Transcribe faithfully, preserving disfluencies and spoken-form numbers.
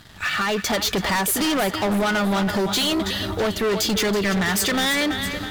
high touch capacity, like a one-on-one coaching or through a teacher leader mastermind,